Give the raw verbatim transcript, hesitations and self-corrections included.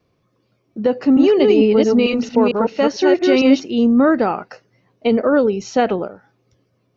The community is named for Professor James E. Murdoch, an early settler.